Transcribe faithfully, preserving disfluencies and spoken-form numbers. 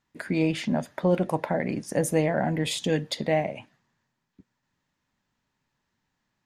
the creation of political parties as they are understood today.